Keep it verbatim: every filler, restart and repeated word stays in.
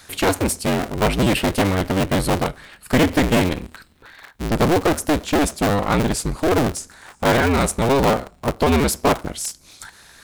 В частности, важнейшая тема этого эпизода в криптогейминг. До того, как стать частью Andreessen Horowitz, Arianna основала Autonomous Partners.